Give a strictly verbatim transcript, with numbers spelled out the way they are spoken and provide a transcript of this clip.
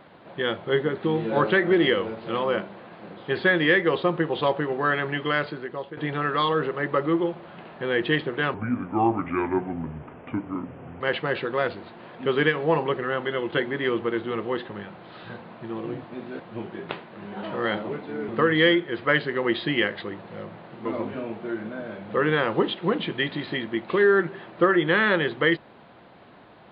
Yeah, that's cool. Yeah. Or take video and all that. In San Diego, some people saw people wearing them new glasses that cost fifteen hundred dollars that made by Google, and they chased them down. Beat the garbage out of them and took their... Mash, smash their glasses. Because they didn't want them looking around being able to take videos, but it's doing a voice command. You know what I mean? Okay. All right. thirty-eight is basically going to be C, actually. Uh, no, we're on thirty-nine. thirty-nine. Which, when should D T Cs be cleared? thirty-nine is basically...